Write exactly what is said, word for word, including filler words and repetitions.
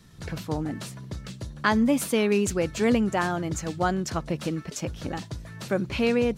performance. And this series, we're drilling down into one topic in particular, from period